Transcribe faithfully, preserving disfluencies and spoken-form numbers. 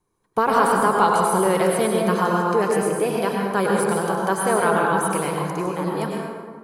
Parhaassa tapauksessa löydät sen, mitä haluat työksesi tehdä, tai uskallat ottaa seuraavan askeleen kohti unelmia.